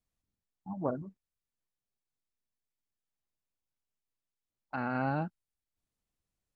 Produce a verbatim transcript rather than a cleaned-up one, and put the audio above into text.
Ah, bueno. Ah,